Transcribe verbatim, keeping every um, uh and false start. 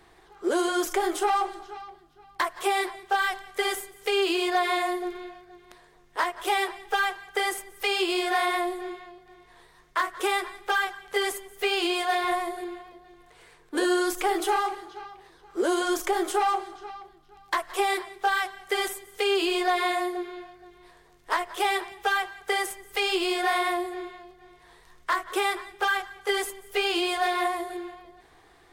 Lose control, I can't fight this feeling. I can't fight this feeling. I can't fight this feeling. Lose control, lose control. I can't fight this feeling. I can't fight this feeling. I can't fight this feeling.